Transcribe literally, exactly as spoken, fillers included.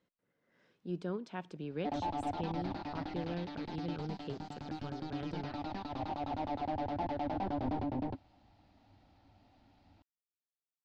You don't have to be rich, skinny, popular, or even own a cape to perform a random act.